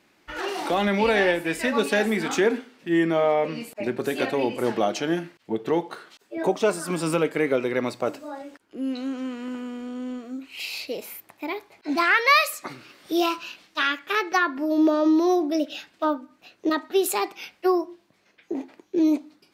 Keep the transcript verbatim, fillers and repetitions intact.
Glavnem ura je deset do sedmih zvečer in um, zdaj poteka to preoblačenje otrok. Koliko časa smo se zdaj kregali, da gremo spat? Mm, šestkrat. Danes je taka, da bomo mogli napisati tu